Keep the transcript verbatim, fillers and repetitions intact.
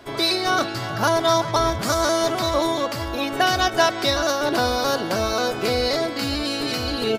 घरों पधारो इंदर जा प्यारा लगे दी